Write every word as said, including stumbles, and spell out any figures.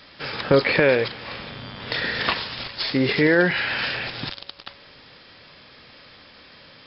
Okay. See here?